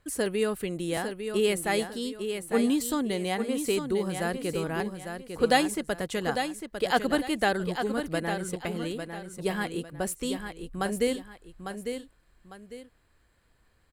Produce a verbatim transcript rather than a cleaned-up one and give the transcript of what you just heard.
survey of India A S I کی انیس سو ننانوے سے دو ہزار کے دوران کھدائی سے پتہ چلا کہ اکبر کے دارالحکومت بنانے سے پہلے یہاں ایک بستی، مندر،